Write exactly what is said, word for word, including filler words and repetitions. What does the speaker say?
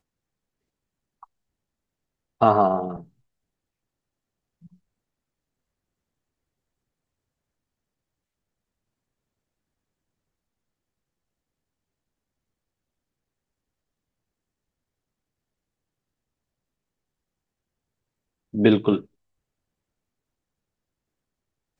हाँ हाँ हाँ। बिल्कुल।